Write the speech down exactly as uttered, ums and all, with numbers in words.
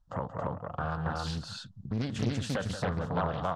program, and we literally just said to everyone,